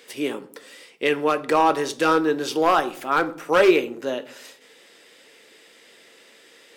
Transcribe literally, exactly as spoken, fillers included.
him in what God has done in his life. I'm praying that